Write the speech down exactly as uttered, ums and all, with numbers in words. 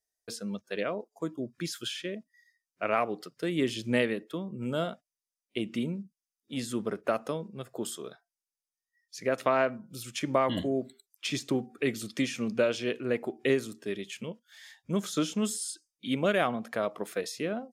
материал, който описваше работата и ежедневието на един изобретател на вкусове. Сега това е, звучи малко mm. чисто екзотично, даже леко езотерично, но всъщност има реална такава професия